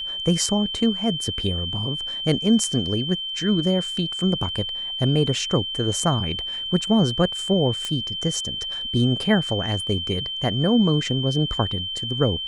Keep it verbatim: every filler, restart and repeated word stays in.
they saw two heads appear above, and instantly withdrew their feet from the bucket and made a stroke to the side, which was but four feet distant, being careful as they did that no motion was imparted to the rope.